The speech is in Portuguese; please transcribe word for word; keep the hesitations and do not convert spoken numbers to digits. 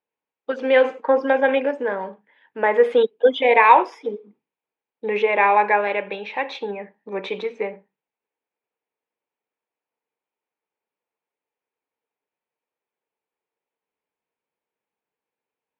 Os meus com os meus amigos não, mas assim, no geral sim. No geral a galera é bem chatinha, vou te dizer.